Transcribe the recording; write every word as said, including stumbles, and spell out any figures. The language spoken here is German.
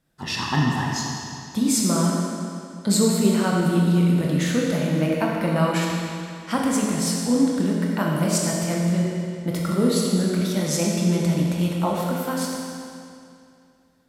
Rasche Anweisung. Diesmal, so viel haben wir ihr über die Schulter hinweg abgelauscht, hatte sie das Unglück am Westertempel mit größtmöglicher Sentimentalität aufgefasst